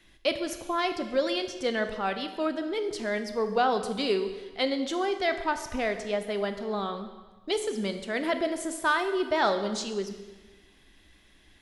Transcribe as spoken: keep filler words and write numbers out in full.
It was quite a brilliant dinner party, for the Minturns were well-to-do and enjoyed their prosperity as they went along. Missus Minturn had been a society belle when she was